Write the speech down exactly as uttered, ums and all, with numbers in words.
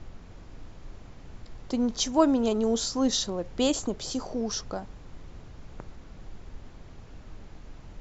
ты ничего меня не услышала песня психушка